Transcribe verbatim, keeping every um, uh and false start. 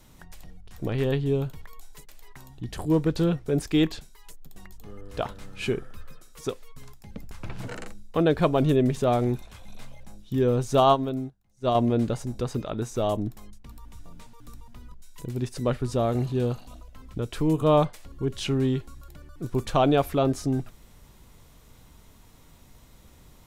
Gib mal her hier. Die Truhe bitte, wenn es geht. Da, schön. So. Und dann kann man hier nämlich sagen, hier Samen, Samen, das sind, das sind alles Samen. Dann würde ich zum Beispiel sagen, hier Natura, Witchery und Botania Pflanzen.